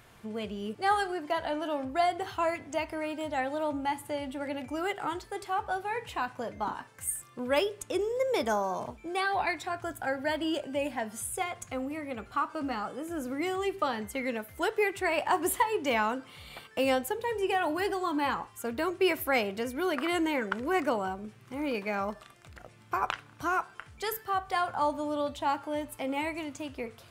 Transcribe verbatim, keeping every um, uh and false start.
witty. Now that we've got our little red heart decorated, our little message, we're gonna glue it onto the top of our chocolate box, right in the middle. Now our chocolates are ready, they have set, and we are gonna pop them out. This is really fun. So you're gonna flip your tray upside down, and sometimes you gotta wiggle them out. So don't be afraid, just really get in there and wiggle them. There you go. Pop, pop. Just popped out all the little chocolates, and now you're gonna take your